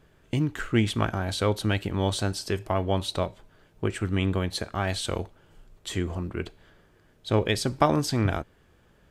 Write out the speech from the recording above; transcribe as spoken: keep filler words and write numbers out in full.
increase my I S O to make it more sensitive by one stop, which would mean going to I S O two hundred. So it's a balancing that.